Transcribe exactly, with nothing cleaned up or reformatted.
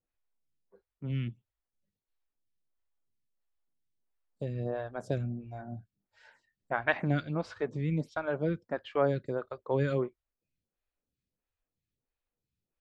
امم آه مثلا، آه، يعني احنا نسخة فيني السنة اللي فاتت كانت شوية كده، كانت قوية قوي.